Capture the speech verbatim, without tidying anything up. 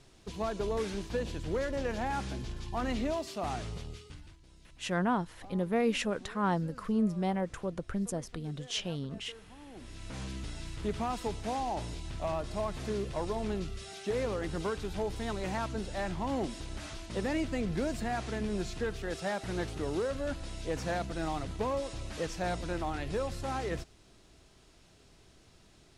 Applied to loaves and fishes. Where did it happen? On a hillside. Sure enough, in a very short time, the queen's manner toward the princess began to change. The Apostle Paul uh, talks to a Roman jailer and converts his whole family. It happens at home. If anything good's happening in the Scripture, it's happening next to a river, it's happening on a boat, it's happening on a hillside. It's